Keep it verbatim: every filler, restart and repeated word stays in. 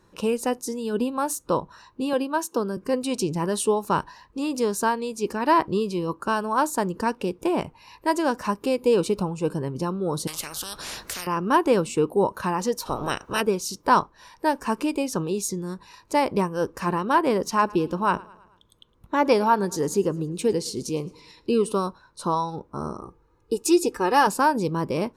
警察によりますと、によりますと呢，根据警察的说法，二十三日から二十四日の朝にかけて，那这个かけて有些同学可能比较陌生，想说からまで有学过，から是从嘛，まで是到，那かけて什么意思呢？在两个からまで的差别的话，まで的話呢，指的是一个明确的时间，例如说从呃一時から三時まで，